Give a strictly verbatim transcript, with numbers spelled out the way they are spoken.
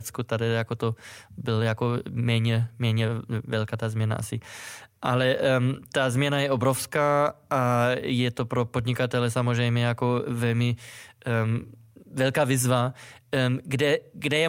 Tady jako to byl jako méně, méně velká ta změna asi. Ale um, ta změna je obrovská a je to pro podnikatele samozřejmě jako velmi um, velká výzva, um, kde, kde je